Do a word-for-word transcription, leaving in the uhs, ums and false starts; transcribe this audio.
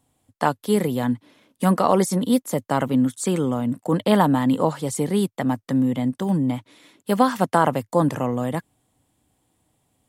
kirjoittaa kirjan, jonka olisin itse tarvinnut silloin, kun elämääni ohjasi riittämättömyyden tunne ja vahva tarve kontrolloida